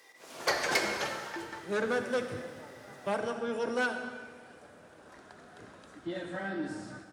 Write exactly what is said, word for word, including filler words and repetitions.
Hürmetlik, barlık Uygurlar. Dear friends,